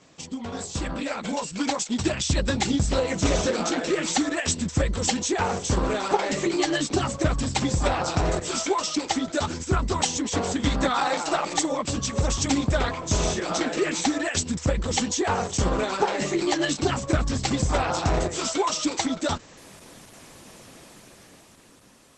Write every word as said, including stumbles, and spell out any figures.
Dumny z siebie, a głos wyrośnie też. Siedem dni zleje wiedzę, idzie pierwszy reszty twego życia. Powinieneś na straty spisać. Z przyszłością kwita, z radością się przywita. Staw czoła przeciwnością i tak. Idzie pierwszy reszty twego życia. Powinieneś na straty spisać. Z przyszłością kwita.